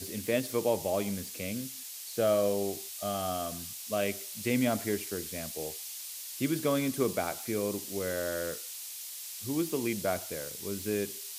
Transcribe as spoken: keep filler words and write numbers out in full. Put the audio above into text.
In fantasy football, volume is king. So, um, like Dameon Pierce, for example, he was going into a backfield where, who was the lead back there? Was it